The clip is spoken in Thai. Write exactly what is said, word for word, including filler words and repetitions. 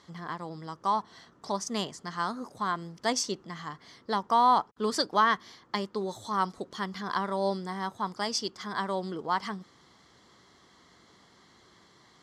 ทางอารมณ์แล้วก็ closeness นะคะก็คือความใกล้ชิดนะคะแล้วก็รู้สึกว่าไอตัวความผูกพันทางอารมณ์นะคะความใกล้ชิดทางอารมณ์หรือว่าทาง